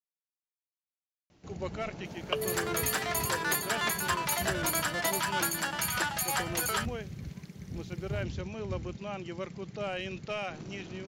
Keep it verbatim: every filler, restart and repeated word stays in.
Кубокартики, которые у нас зимой. Мы собираемся Мыло, Бытнанги, Воркута, Инта, Нижний